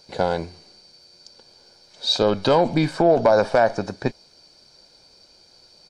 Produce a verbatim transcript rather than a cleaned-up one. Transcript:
kind. So don't be fooled by the fact that the pitch